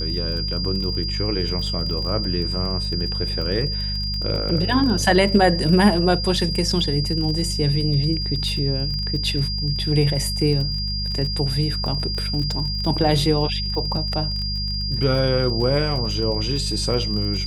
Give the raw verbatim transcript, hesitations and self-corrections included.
Il y a de la bonne nourriture, les gens sont adorables, les vins, c'est mes préférés. Euh, Bien, ça allait être ma, ma, ma prochaine question. J'allais te demander s'il y avait une ville que tu, euh, que tu, où tu voulais rester, euh, peut-être pour vivre quoi, un peu plus longtemps. Donc la Géorgie, pourquoi pas? Ben ouais, en Géorgie, c'est ça, je me, je